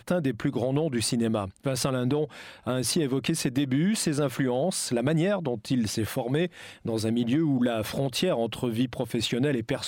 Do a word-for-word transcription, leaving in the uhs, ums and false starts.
certains des plus grands noms du cinéma. Vincent Lindon a ainsi évoqué ses débuts, ses influences, la manière dont il s'est formé dans un milieu où la frontière entre vie professionnelle et personnelle